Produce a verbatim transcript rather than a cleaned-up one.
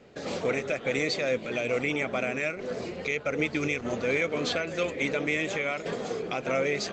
con esta experiencia de la aerolínea Paraner, que permite unir Montevideo con Salto y también llegar a través